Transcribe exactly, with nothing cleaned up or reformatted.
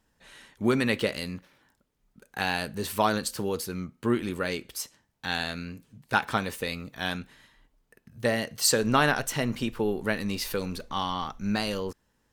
Women are getting, uh, there's violence towards them, brutally raped, um, that kind of thing. Um, so nine out of ten people renting these films are males.